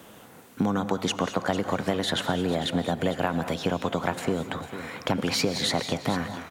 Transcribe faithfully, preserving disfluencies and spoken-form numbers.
Μόνο από τις πορτοκαλί κορδέλες ασφαλείας με τα μπλε γράμματα γύρω από το γραφείο του. Και αν πλησίαζες αρκετά,